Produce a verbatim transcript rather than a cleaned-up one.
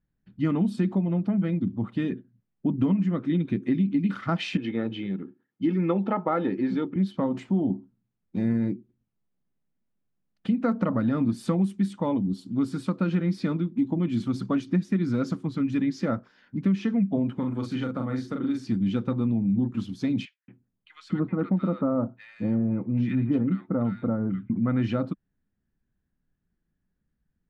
E eu não sei como não estão vendo, porque o dono de uma clínica, ele, ele racha de ganhar dinheiro. E ele não trabalha, esse é o principal. Tipo, é, quem está trabalhando são os psicólogos. Você só está gerenciando, e como eu disse, você pode terceirizar essa função de gerenciar. Então chega um ponto quando você já está mais estabelecido, já está dando um lucro suficiente, que você vai contratar é, um, um gerente para manejar tudo.